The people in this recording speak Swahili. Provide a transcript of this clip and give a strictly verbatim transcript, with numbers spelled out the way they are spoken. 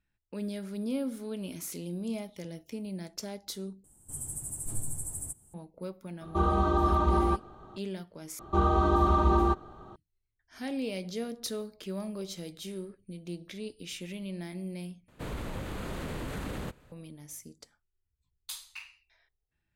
Unyevunyevu ni asilimia thelathini na tatu wa kuwepo na mawingu ila kwa hali ya joto kiwango cha juu ni degree ishirini na nne kumi na sita.